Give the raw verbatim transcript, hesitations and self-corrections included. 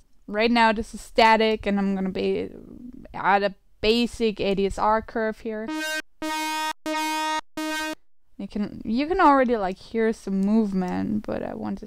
right now this is static, and I'm gonna be at a basic A D S R curve here. You can you can already like hear some movement, but I want to